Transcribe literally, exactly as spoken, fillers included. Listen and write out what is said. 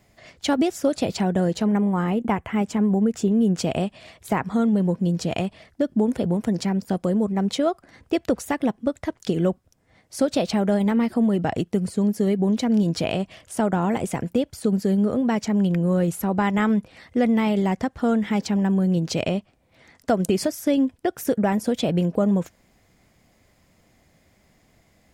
cho biết số trẻ chào đời trong năm ngoái đạt hai trăm bốn mươi chín nghìn trẻ, giảm hơn mười một nghìn trẻ, tức bốn phẩy bốn phần trăm so với một năm trước, tiếp tục xác lập mức thấp kỷ lục. Số trẻ chào đời năm hai không một bảy từng xuống dưới bốn trăm nghìn trẻ, sau đó lại giảm tiếp xuống dưới ngưỡng ba trăm nghìn người sau ba năm, lần này là thấp hơn hai trăm năm mươi nghìn trẻ. Tổng tỷ suất sinh, tức dự đoán số trẻ bình quân một